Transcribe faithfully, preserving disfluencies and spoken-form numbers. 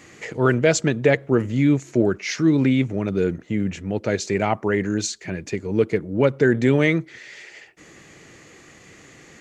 or investment deck review for Trulieve, one of the huge multi-state operators. Kind of take a look at what they're doing.